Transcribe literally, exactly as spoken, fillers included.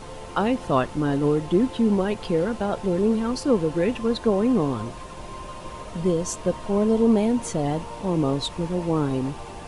I thought, my Lord Duke, you might care about learning how Silverbridge was going on." This the poor little man said, almost with a whine,